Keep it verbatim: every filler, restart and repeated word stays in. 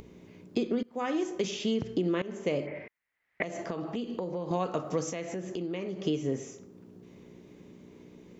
It requires a shift in mindset, as complete overhaul of processes in many cases.